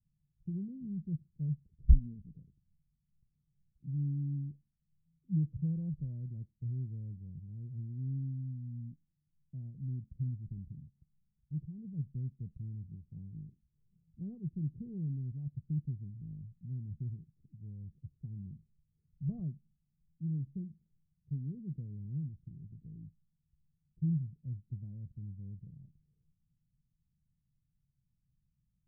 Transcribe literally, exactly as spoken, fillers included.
So when we used this first two years ago, we were caught off guard like the whole world was, right? And we uh, made pins within pins. And kind of like built the pin as we were flying it. Now that was pretty cool, and there was lots of features in there. One of my favorites was assignments. But, you know, since two years ago, or almost two years ago, Pins has developed and evolved a lot.